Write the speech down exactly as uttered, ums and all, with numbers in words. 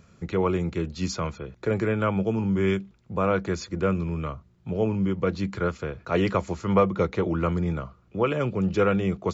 nin kɛwale in kɛ ji sanfɛ kɛrɛnkɛrɛnnenya mɔgɔ minnu bɛ baara kɛ sigida ninnu na mɔgɔ minnu bɛ baji kɛrɛfɛ k'a ye k'a fɔ fɛnba bɛ ka kɛ u lamini na waleya in kɔni diyara ne ye